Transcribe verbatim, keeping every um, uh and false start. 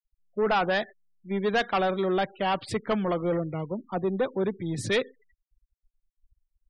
കൂടാതെ വിവിധ കളറിലുള്ള ക്യാപ്സിക്കം മുളകുകൾ ഉണ്ടാകും. അതിന്റെ ഒരു പീസ്